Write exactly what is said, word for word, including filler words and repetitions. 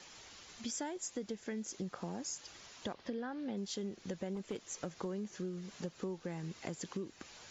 Besides the difference in cost, Doctor Lam mentioned the benefits of going through the program as a group.